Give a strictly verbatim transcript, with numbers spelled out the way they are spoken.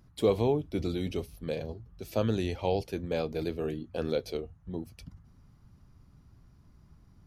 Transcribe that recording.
To avoid the deluge of mail, the family halted mail delivery and later moved.